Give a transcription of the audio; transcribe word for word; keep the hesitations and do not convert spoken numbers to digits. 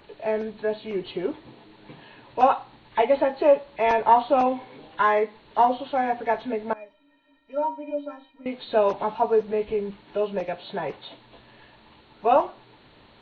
and the rest of you too. Well, I guess that's it. And also, I also sorry I forgot to make my vlog videos last week, so I'll probably be making those makeups tonight. Well.